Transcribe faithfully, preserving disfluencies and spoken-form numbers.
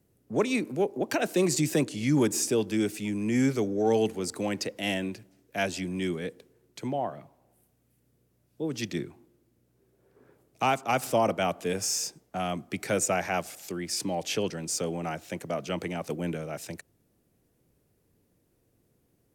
What do you? What, what kind of things do you think you would still do if you knew the world was going to end as you knew it tomorrow? What would you do? I've I've thought about this um, because I have three small children. So when I think about jumping out the window, I think